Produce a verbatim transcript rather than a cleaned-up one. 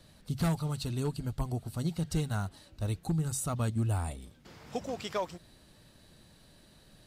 Kikao kama cha leo kimepangwa kufanyika tena tarehe kumi na saba Julai. Huku kikao